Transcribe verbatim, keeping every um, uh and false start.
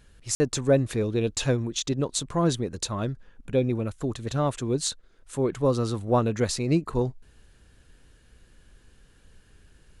He said to Renfield in a tone which did not surprise me at the time, but only when I thought of it afterwards, for it was as of one addressing an equal,